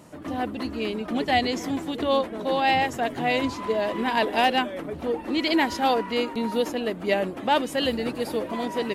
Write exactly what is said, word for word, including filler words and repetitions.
Ta birge ni, mutane sun fito kowa ya sa kayan shi da na al'ada. To ni da ina shawar dai in zo sallar biyano. Babu sallar da nake so kamar sallar